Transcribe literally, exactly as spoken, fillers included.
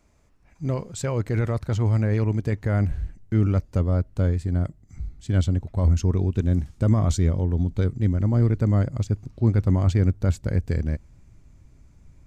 No se oikeuden ratkaisuhan ei ollut mitenkään yllättävä, että ei siinä sinänsä niin kuin kauhean suuri uutinen tämä asia ollut, mutta nimenomaan juuri tämä asia, kuinka tämä asia nyt tästä etenee.